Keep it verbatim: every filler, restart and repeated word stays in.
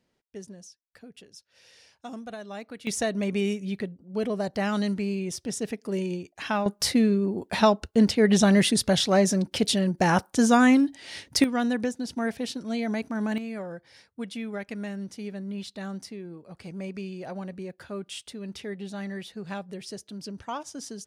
business coaches. Um, but I like what you said. Maybe you could whittle that down and be specifically how to help interior designers who specialize in kitchen and bath design to run their business more efficiently or make more money. Or would you recommend to even niche down to, okay, maybe I want to be a coach to interior designers who have their systems and processes